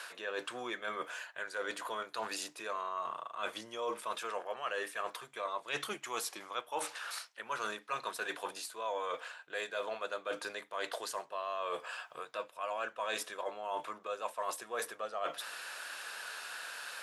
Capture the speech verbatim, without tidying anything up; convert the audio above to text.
guerre et tout, et même elle nous avait dû quand même temps visiter un, un vignoble, enfin tu vois, genre vraiment elle avait fait un truc, un vrai truc, tu vois, c'était une vraie prof. Et moi j'en ai plein comme ça, des profs d'histoire. Euh, l'année d'avant, Madame Baltenec, pareil, trop sympa. Euh, euh, alors elle, pareil, c'était vraiment un peu le bazar, enfin c'était ouais, c'était bazar. Elle...